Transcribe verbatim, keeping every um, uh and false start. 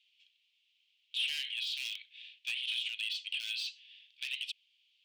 sharing his song that he just released because I think it's